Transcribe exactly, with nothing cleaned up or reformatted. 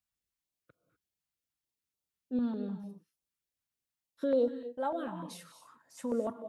อืม คือระหว่าง ช ชูรส